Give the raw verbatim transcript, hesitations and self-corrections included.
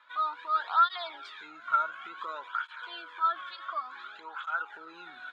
O for orange. P for peacock. P for peacock. Q for queen.